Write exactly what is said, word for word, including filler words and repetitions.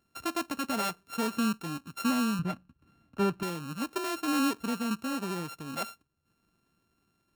使った方は商品券いちまんえん分、合計にひゃくめいさまにプレゼントをご用意しています。